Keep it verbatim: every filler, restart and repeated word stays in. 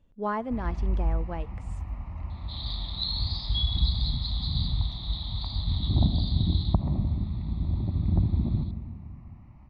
Why the Nightingale Wakes.